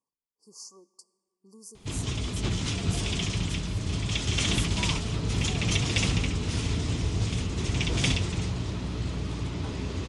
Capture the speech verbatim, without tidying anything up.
he shrieked, losing his senses.